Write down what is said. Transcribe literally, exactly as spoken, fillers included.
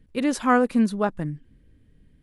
It is Harlequin's weapon.